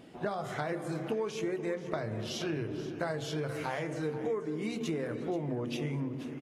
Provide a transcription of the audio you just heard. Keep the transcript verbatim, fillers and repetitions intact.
让孩子多学点本事，但是孩子不理解父母亲，